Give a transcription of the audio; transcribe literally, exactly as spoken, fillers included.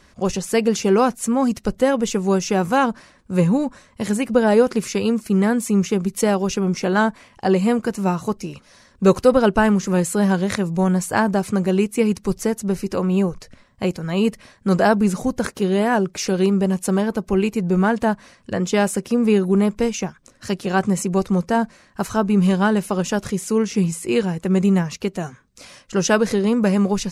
ראש הסגל שלו עצמו התפטר בשבוע שעבר, והוא החזיק בראיות לפשעים פיננסיים שביצע ראש הממשלה, עליהם כתבה אחותי. באוקטובר אלפיים שבע עשרה הרכב בו נסעה דפנה גליציה התפוצץ בפתאומיות. העיתונאית נודעה בזכות תחקיריה על קשרים בין הצמרת הפוליטית במלטה לאנשי העסקים וארגוני פשע. חקירת נסיבות מותה הפכה במהרה לפרשת חיסול שהסעירה את המדינה השקטה. שלושה בכירים בהם ראש